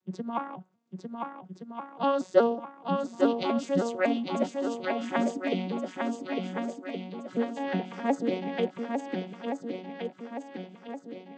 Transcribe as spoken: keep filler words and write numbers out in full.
tomorrow, tomorrow, tomorrow. Also, also, interest rate, interest rate has been, has been, has been, has been, has been, has been, has been, has been, has been.